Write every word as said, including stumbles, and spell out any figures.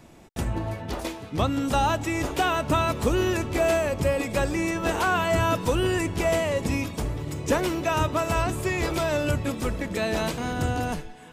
बंदा जीता था खुल के, तेरी गली में आया भूल के जी, चंगा भला सी मैं लुट पुट गया।